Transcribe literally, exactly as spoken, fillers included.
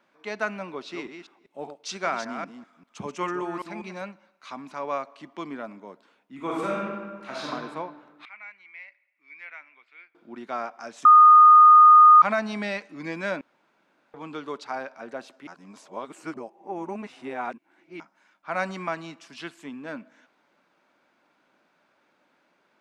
깨닫는 것이 억지가 아닌 저절로 생기는 감사와 기쁨이라는 것, 이것은 다시 말해서 하나님의 은혜라는 것을 우리가 알 수 있습니다. 하나님의 은혜는 여러분들도 잘 알다시피 하나님만이 주실 수 있는